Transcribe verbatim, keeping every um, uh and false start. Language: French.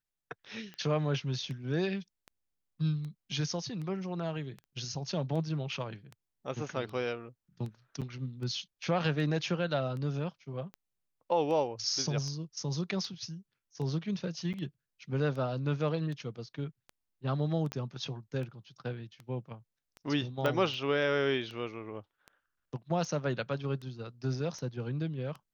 Tu vois, moi, je me suis levé, hmm, j'ai senti une bonne journée arriver. J'ai senti un bon dimanche arriver. Ah, ça, Donc, c'est euh, incroyable. donc, donc je me suis, tu vois, réveil naturel à neuf heures, tu vois, Oh, waouh, plaisir. sans, au- sans aucun souci, sans aucune fatigue. Je me lève à neuf heures trente, tu vois, parce que il y a un moment où tu es un peu sur le tel quand tu te réveilles, tu vois ou pas? Ce Oui, bah moment moi, où... je... Ouais, ouais, ouais, je vois, je vois, je vois. Donc moi, ça va, il a pas duré deux heures, deux heures, ça a duré une demi-heure.